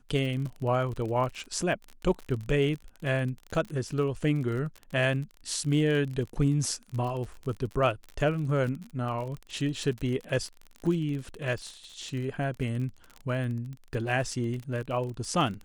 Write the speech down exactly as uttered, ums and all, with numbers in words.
came while the watch slept, took the babe and cut his little finger and smeared the queen's mouth with the blood, telling her now she should be as grieved as she had been when the lassie let out the son.